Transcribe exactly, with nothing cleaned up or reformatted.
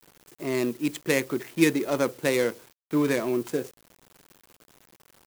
and each player could hear the other player through their own system.